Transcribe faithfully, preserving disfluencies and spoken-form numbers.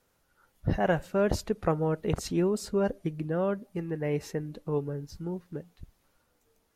Her efforts to promote its use were ignored in the nascent women's movement.